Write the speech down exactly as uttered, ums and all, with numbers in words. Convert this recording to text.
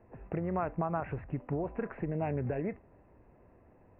принимают монашеский постриг с именами Давид.